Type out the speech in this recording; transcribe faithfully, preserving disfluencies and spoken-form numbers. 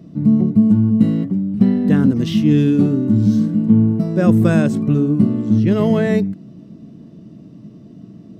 down to my shoes, Belfast blues, you know, Hank.